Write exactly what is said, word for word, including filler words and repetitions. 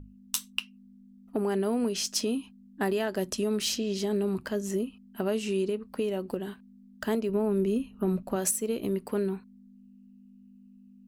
Omwana w'omwishiki ari hagati y'omushaija n'omukazi abajwire ebikwiragura kandi bombi bamukwasire emikono.